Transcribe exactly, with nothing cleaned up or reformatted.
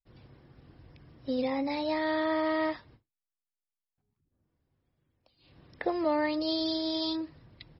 일어나요. Good morning.